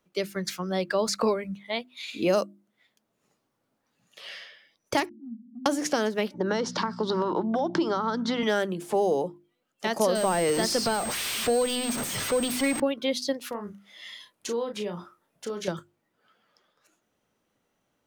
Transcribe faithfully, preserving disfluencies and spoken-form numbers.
difference from their goal scoring. Hey. Yup. Kazakhstan is making the most tackles of a whopping one hundred ninety-four. That's qualifiers. A, that's about forty, forty-three point distance from Georgia. Georgia.